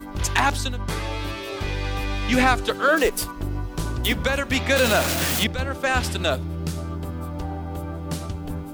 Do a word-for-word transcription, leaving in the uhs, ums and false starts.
It's absent of. You have to earn it. You better be good enough. You better fast enough.